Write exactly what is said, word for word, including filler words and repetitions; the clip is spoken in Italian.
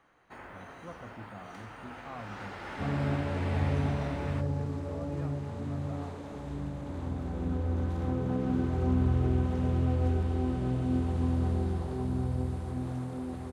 La sua capitale fu Auderghem.